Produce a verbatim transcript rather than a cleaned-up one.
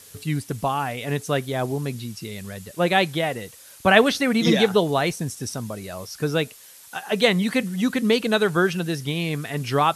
refuse to buy. And it's like, yeah, we'll make G T A and Red Dead. Like, I get it. But I wish they would even yeah. give the license to somebody else. Because, like, again, you could you could make another version of this game and drop